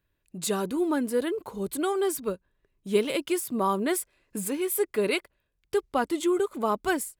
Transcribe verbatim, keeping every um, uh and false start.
جادو منظرن کھوژنوونس بہٕ ییٚلہ أکس معاونس زٕ حصہٕ کٔرکھ تہٕ پتہٕ جوڑکھ واپس۔